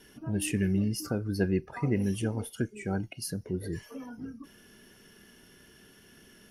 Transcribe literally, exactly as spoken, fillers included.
Monsieur le ministre, vous avez pris les mesures structurelles qui s'imposaient.